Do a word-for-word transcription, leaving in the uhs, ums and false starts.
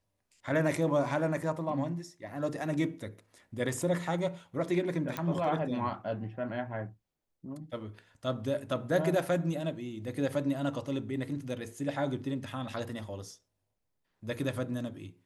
هل انا كده هل انا كده هطلع مم. مهندس؟ يعني انا دلوقتي انا جبتك درست لك حاجه ورحت اجيب لك انت امتحان هتطلع مختلف واحد تاني. معقد مش فاهم اي حاجه. مم. طب طب ده طب ده كده لا. فادني انا بايه؟ ده كده فادني انا كطالب بانك انت درست لي حاجه وجبت لي امتحان على حاجه تانيه خالص. ده كده فادني انا بايه؟